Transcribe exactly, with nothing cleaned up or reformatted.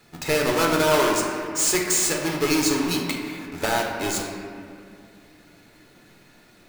ten, eleven hours, six, seven days a week. That is